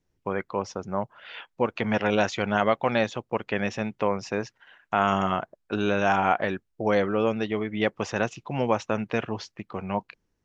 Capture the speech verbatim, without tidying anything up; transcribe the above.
tipo de cosas, ¿no? Porque me relacionaba con eso, porque en ese entonces ah, la, el pueblo donde yo vivía, pues era así como bastante rústico, ¿no?